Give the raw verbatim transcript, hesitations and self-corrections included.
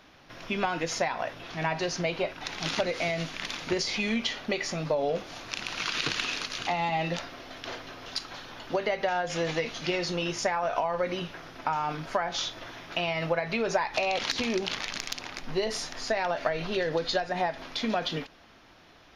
humongous salad. And I just make it and put it in this huge mixing bowl. And what that does is it gives me salad already um, fresh. And what I do is I add to this salad right here, which doesn't have too much nutrition.